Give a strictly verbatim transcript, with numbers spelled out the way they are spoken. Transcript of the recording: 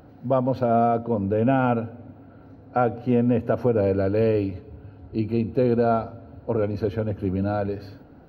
vamos a condenar a quien está fuera de la ley y que integra organizaciones criminales.